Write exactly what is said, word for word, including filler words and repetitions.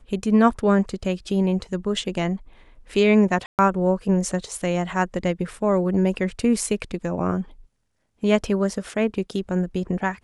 He did not want to take Jean into the bush again, fearing that hard walking such as they had had the day before would make her too sick to go on. Yet he was afraid to keep on the beaten track.